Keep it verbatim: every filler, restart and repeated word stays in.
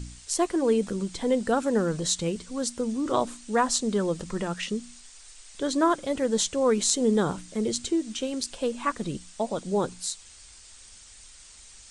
Secondly, the lieutenant governor of the state, who was the Rudolf Rassendyll of the production, does not enter the story soon enough and is to James K. Hackety all at once.